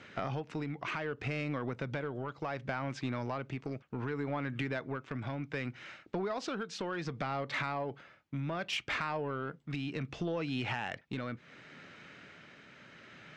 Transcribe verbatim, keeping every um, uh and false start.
uh, hopefully higher paying or with a better work-life balance. You know, a lot of people really want to do that work from home thing. But we also heard stories about how much power the employee had. You know,